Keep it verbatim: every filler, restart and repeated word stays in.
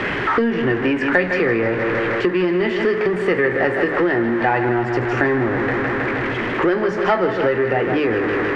Inclusion of these criteria should be initially considered as the Glenn diagnostic framework. Glenn was published later that year,